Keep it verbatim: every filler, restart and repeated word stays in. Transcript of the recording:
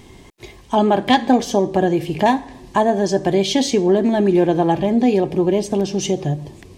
El mercat del sòl per edificar ha de desaparèixer si volem la millora de la renda i el progrés de la societat.